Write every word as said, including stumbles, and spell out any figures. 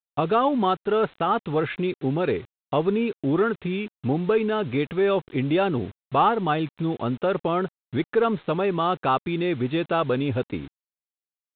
અગાઉ માત્ર સાત વર્ષની ઉંમરે, અવની ઉરણથી, મુંબઈના ગેટ વે ઓફ ઇન્ડિયાનું, બાર માઈલ્સનું અંતર પણ, વિક્રમ સમયમાં કાપીને વિજેતા બની હતી.